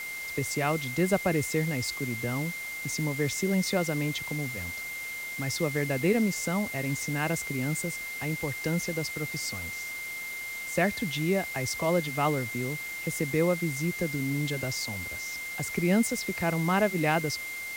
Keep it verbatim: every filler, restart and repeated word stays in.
especial de desaparecer na escuridão e se mover silenciosamente como o vento. Mas sua verdadeira missão era ensinar às crianças a importância das profissões. Certo dia, a escola de Valorville recebeu a visita do Ninja das Sombras. As crianças ficaram maravilhadas